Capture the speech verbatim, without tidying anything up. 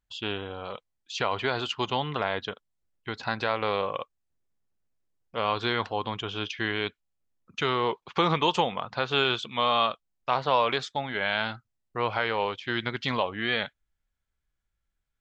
是小学还是初中的来着，就参加了呃志愿活动，就是去就分很多种嘛，它是什么打扫烈士公园，然后还有去那个敬老院，